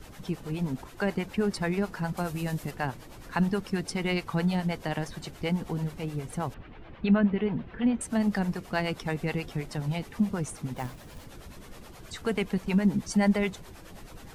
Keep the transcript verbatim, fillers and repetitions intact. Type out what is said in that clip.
기구인 국가대표 전력강화위원회가 감독 교체를 건의함에 따라 소집된 오늘 회의에서 임원들은 클린스만 감독과의 결별을 결정해 통보했습니다. 축구대표팀은 지난달